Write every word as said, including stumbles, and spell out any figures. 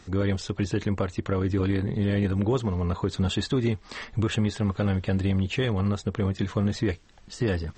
Говорим с сопредседателем партии «Правое дело» Леонидом Гозманом, он находится в нашей студии, бывшим министром экономики Андреем Нечаевым, он у нас на прямой телефонной связи.